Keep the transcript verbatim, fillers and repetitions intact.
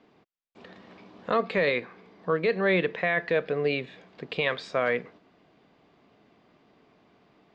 Okay, we're getting ready to pack up and leave the campsite.